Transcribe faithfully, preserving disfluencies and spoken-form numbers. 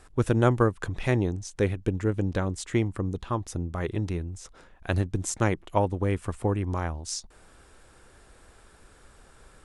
With a number of companions, they had been driven downstream from the Thompson by Indians, and had been sniped all the way for forty miles.